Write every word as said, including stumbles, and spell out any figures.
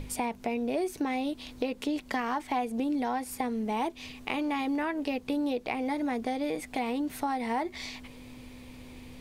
What's happened is my little calf has been lost somewhere and I am not getting it, and her mother is crying for her.